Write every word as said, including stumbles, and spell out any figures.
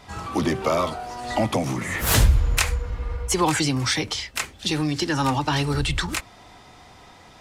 Au départ, en temps voulu. Si vous refusez mon chèque, je vais vous muter dans un endroit pas rigolo du tout.